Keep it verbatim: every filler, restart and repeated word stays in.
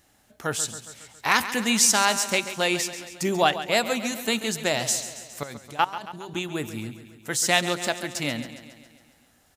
person. After these signs take place, do whatever you think is best, for God will be with you. First Samuel chapter ten.